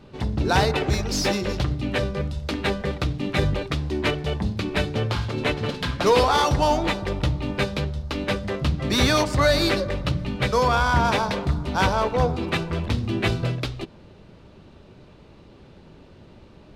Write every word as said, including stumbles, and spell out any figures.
Light we'll see. No, I won't be afraid. No, I, I won't.